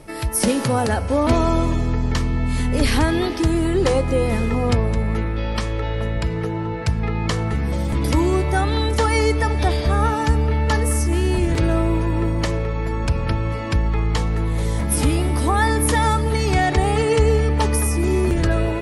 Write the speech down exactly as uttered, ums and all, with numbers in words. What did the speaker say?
情qua là bố ý hắn cứ lệ tiền hồ thu tâm với tâm cả hắn bắn xì lâu tình qua